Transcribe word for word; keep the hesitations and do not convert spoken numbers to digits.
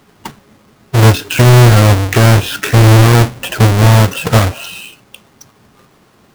The stream of gas came right towards us.